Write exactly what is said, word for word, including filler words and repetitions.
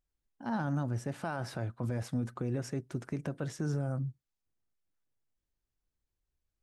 Ah, não, vai ser fácil. Eu converso muito com ele, eu sei tudo que ele tá precisando.